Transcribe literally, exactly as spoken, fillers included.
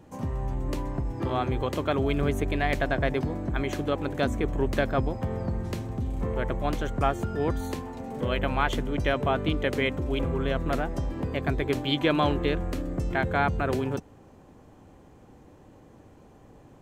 তো আমি গতকাল উইন হয়েছে কিনা এটা দেখাই দেবো। আমি শুধু আপনাদের আজকে প্রুফ দেখাবো। তো এটা পঞ্চাশ প্লাস ওটস। তো এটা মাসে দুইটা বা তিনটা বেট উইন হলে আপনারা এখান থেকে বিগ অ্যামাউন্টের টাকা আপনারা উইন